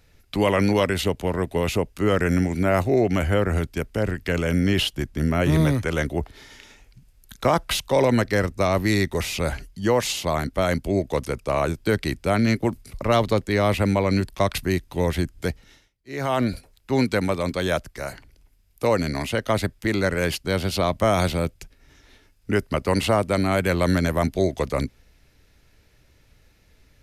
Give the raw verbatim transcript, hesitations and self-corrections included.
tuolla nuorisoporukoissa ole pyörinyt, mutta nämä huumehörhöt ja perkeleen nistit, niin mä mm. ihmettelen, kun kaksi, kolme kertaa viikossa jossain päin puukotetaan ja tökitään niin kuin rautatieasemalla nyt kaksi viikkoa sitten ihan tuntematonta jätkää. Toinen on sekaisin pillereistä ja se saa päähänsä, että nyt mä ton saatana edellä menevän puukotan.